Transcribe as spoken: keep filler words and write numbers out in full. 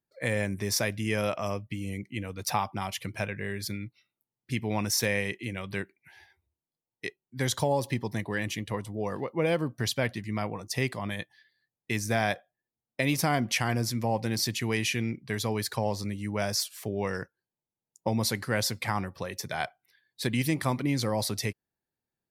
and this idea of being, you know, the top-notch competitors, and people want to say, you know, they're it, there's calls people think we're inching towards war. Wh- whatever perspective you might want to take on it, is that anytime China's involved in a situation, there's always calls in the U S for almost aggressive counterplay to that. So do you think companies are also taking